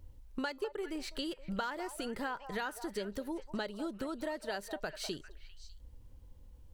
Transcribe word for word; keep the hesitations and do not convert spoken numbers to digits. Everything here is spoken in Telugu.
మధ్యప్రదేశ్కి బారాసింఘా రాష్ట్ర జంతువు మరియు దూధ్రాజ్ రాష్ట్ర పక్షి.